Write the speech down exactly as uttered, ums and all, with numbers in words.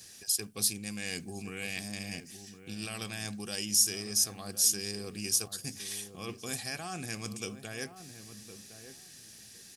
जैसे पसीने में घूम रहे हैं, लड़ रहे हैं बुराई से, समाज से, और ये सब और प- हैरान है मतलब नायक।